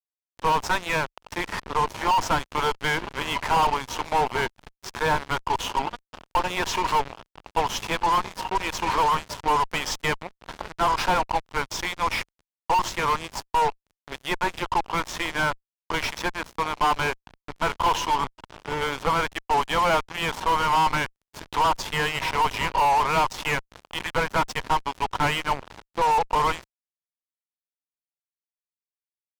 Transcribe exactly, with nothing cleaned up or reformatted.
wprowadzenie tych rozwiązań, które by wynikały z umowy z krajami Mercosuru, one nie służą polskiemu rolnictwu, nie służą rolnictwu europejskiemu, naruszają konkurencyjność. Polskie rolnictwo nie będzie konkurencyjne, bo jeśli z jednej strony mamy Mercosur z Ameryki Południowej, a z drugiej strony mamy sytuację, jeśli chodzi o relacje i liberalizację handlu z Ukrainą, to rolnictwo